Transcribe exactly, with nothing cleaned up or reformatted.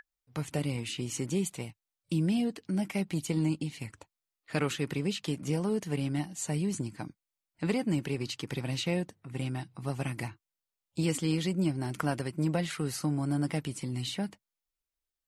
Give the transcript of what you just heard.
Повторяющиеся действия имеют накопительный эффект. Хорошие привычки делают время союзником. Вредные привычки превращают время во врага. Если ежедневно откладывать небольшую сумму на накопительный счет,